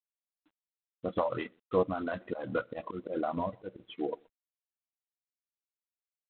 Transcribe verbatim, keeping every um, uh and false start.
Satori torna al night club e accoltella a morte per suo.